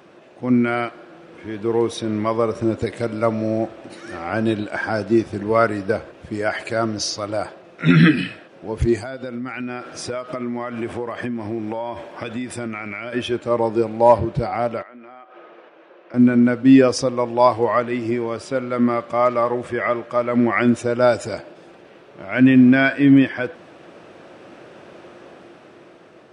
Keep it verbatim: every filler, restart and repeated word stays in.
كنا في دروس مضت نتكلم عن الأحاديث الواردة في أحكام الصلاة وفي هذا المعنى ساق المؤلف رحمه الله حديثا عن عائشة رضي الله تعالى عنها أن النبي صلى الله عليه وسلم قال رفع القلم عن ثلاثة عن النائم حتى